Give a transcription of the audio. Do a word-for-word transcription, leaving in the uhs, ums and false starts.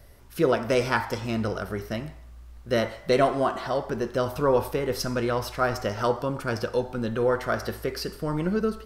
feel like they have to handle everything, that they don't want help, and that they'll throw a fit if somebody else tries to help them, tries to open the door, tries to fix it for them. You know who those people